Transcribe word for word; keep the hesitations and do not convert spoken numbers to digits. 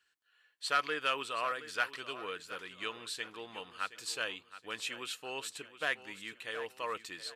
Sadly, those are exactly the words that a young single mum had to say when she was forced to beg the U K authorities